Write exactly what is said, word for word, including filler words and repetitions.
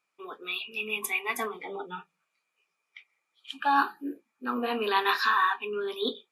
หมดไหมไม่แน่ใจน่าจะเหมือนกันหมดเนาะก็น้องแบมอีกแล้วนะคะเป็นเวอร์นี้